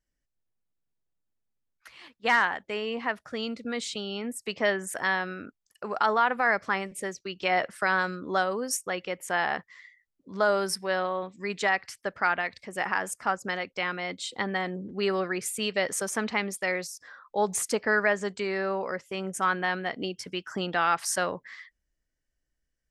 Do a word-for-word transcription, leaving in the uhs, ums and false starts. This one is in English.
Yeah, they have cleaned machines because um, w- a lot of our appliances we get from Lowe's. Like it's a Lowe's will reject the product because it has cosmetic damage, and then we will receive it. So sometimes there's old sticker residue or things on them that need to be cleaned off. So